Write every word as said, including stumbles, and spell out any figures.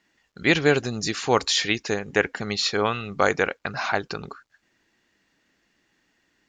Wir werden die Fortschritte der Kommission bei der Einhaltung